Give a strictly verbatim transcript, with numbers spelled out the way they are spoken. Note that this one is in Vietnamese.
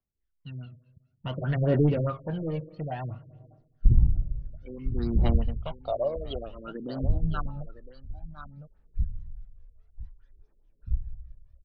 Ừm, mà tuần này thì đi được hông? Tính đi xe đạp à? Em thì hè thì chắc cỡ giờ thì đang tháng năm á, tháng năm đó.